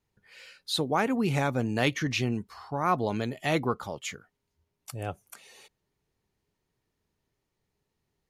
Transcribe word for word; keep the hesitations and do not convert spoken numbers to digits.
So why do we have a nitrogen problem in agriculture? Yeah.